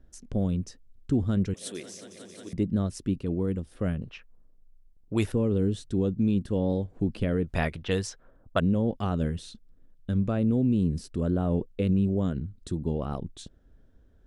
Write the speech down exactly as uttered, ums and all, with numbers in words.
Point two hundred Swiss. We did not speak a word of French, with orders to admit all who carried packages, but no others, and by no means to allow anyone to go out.